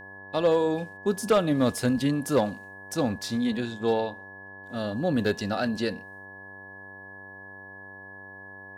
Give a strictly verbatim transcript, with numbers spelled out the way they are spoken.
Hello， 不知道你有没有曾经这种这种经验，就是说，呃，莫名的捡到案件，